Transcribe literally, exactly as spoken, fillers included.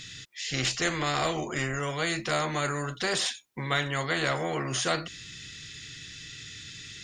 Sistema hau hirurogeita hamar urtez baino gehiago luzatu zen.